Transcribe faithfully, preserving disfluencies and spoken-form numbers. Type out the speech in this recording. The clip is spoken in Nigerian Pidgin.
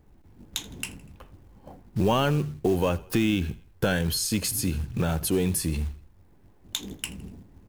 one over three times sixty na twenty.